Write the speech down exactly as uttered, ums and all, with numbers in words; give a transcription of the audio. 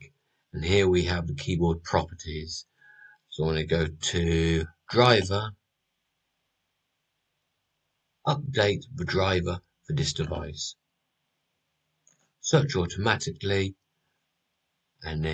And here we have the keyboard properties. So I'm going to go to driver, update the driver for this device, search automatically, and then